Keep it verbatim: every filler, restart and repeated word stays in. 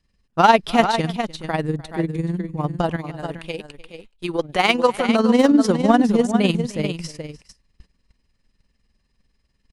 I catch him, cried the dragoon, while buttering another cake. He will dangle from the limbs of one of his namesakes.